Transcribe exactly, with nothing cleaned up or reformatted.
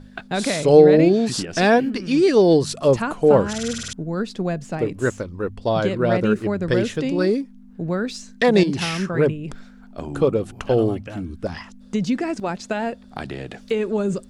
Okay, Souls you ready? Yes. and eels, of Top course. Top five worst websites. The Griffin replied Get rather ready for impatiently. The roasting. Worse Any than Tom Brady. Oh, could have told like that. you that. Did you guys watch that? I did. It was